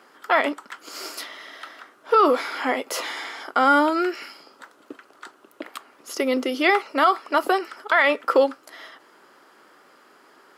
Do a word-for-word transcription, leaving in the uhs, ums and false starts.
Alright. Whew, alright. Um, let's dig into here. No? Nothing? Alright, cool.